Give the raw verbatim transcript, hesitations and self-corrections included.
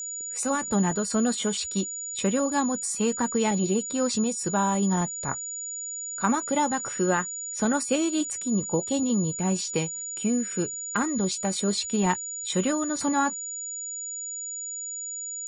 父祖跡などその書式、書料が持つ性格や履歴を示す場合があった。鎌倉幕府は、その成立期に御家人に対して、給付、安堵した書式や書料のその